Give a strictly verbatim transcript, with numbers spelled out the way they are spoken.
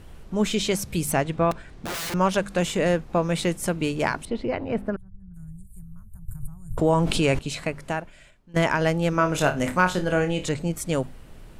musi się spisać, bo może ktoś pomyśleć sobie, ja przecież ja nie jestem rolnikiem, mam tam kawałek łąki, jakiś hektar, ale nie mam żadnych maszyn rolniczych, nic nie